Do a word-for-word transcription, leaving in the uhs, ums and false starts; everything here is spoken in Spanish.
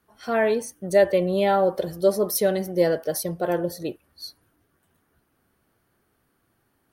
Harris ya tenía otras dos opciones de adaptación para los libros.